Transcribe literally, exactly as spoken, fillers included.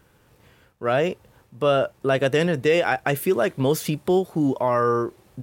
right? But like at the end of the day, I, I feel like most people who are